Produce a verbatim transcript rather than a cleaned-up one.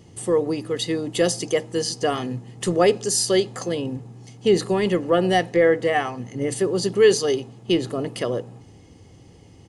for a week or two just to get this done, to wipe the slate clean. He was going to run that bear down, and if it was a grizzly, he was going to kill it.